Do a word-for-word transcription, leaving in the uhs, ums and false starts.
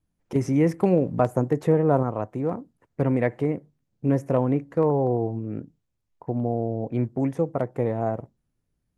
que sí es como bastante chévere la narrativa, pero mira que nuestra única como impulso para crear